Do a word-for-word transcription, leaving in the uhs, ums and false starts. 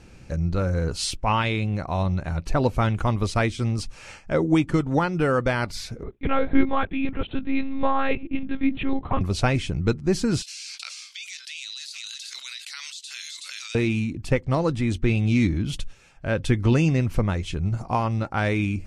and uh, spying on our telephone conversations, uh, we could wonder about, you know, who might be interested in my individual conversation. But this is a bigger deal, isn't it, when it comes to the technologies being used uh, to glean information on a